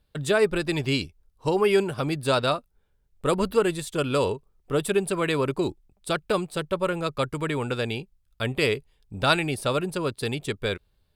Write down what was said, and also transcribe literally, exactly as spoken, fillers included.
దర్జాయ్ ప్రతినిధి Homayun Hamidzada ప్రభుత్వ రిజిస్టర్లో ప్రచురించబడే వరకు చట్టం చట్టపరంగా కట్టుబడి ఉండదని, అంటే దానిని సవరించవచ్చని చెప్పారు.